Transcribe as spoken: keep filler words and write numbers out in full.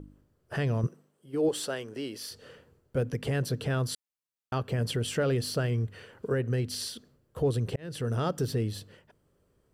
hang on, you're saying this, but the Cancer Council, our cancer, Australia is saying red meat's causing cancer and heart disease.